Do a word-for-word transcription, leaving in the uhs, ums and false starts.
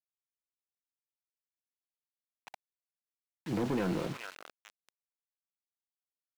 どこにあんの？